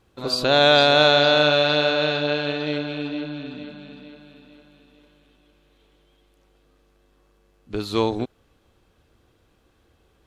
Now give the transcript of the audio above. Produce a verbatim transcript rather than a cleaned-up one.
حسین به ظهور